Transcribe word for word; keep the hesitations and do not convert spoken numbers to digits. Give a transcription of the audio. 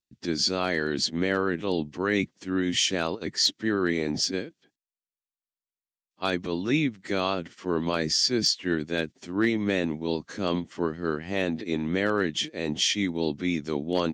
desires marital breakthrough shall experience it. I believe God for my sister that three men will come for her hand in marriage and she will be the one